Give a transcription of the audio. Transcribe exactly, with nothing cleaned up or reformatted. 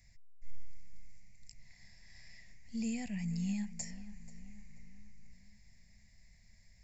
лера нет